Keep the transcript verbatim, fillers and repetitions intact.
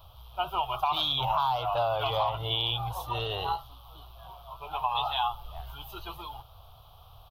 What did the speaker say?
但是我们差厉害的原因是，真的吗？十次就是五。